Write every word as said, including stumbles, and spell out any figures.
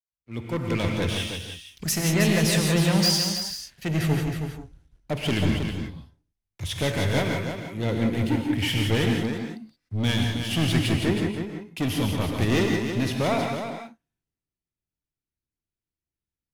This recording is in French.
Le code de la pêche. Au Sénégal, la surveillance fait défaut. Absolument. Parce qu'à Kagame, il y a une équipe qui surveille, mais sous-équipée, qui ne sont pas payés, n'est-ce pas?